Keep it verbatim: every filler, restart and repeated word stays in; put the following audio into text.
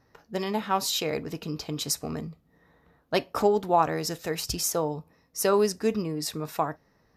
than in a house shared with a contentious woman. Like cold water is a thirsty soul, so is good news from afar.